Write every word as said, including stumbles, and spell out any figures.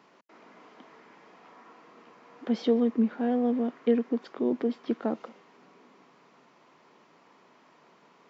поселок михайлова иркутской области как